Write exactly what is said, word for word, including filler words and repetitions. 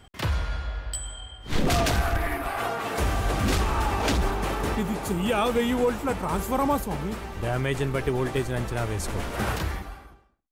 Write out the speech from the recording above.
ఇది చెయ్య వెయ్యి వోల్ట్ల ట్రాన్స్ఫార్మర్ స్వామి. డ్యామేజ్ ని బట్టి వోల్టేజ్ అంచనా వేసుకో.